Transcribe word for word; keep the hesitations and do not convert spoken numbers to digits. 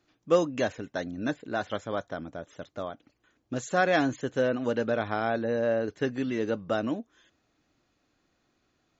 በውጊያ አሰልጣኝነት ለአስራ ሰባት ዓመታት ሰርተዋል። መሳሪያ አንስተን ወደ በረሃ ለትግል የገባነው